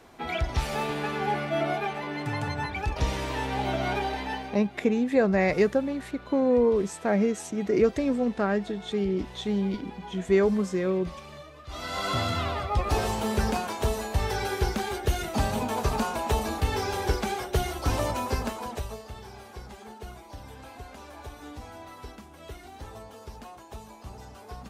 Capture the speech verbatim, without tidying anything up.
É incrível, né? Eu também fico estarrecida. Eu tenho vontade de, de, de ver o museu.